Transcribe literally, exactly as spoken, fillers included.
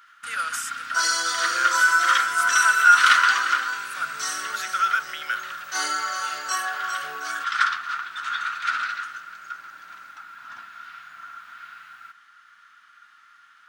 Det er også... Hvis ikke du ved, hvad et meme er.